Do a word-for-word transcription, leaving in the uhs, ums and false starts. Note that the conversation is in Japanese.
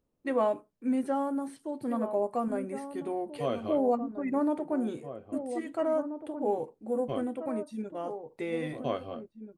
では、メジャーなスポーツなのかわかんないんですけど、結はいはい。構割といろんなとこに、はいはうちから徒歩ご、6はい。分のとこにジムがあって、はいはい。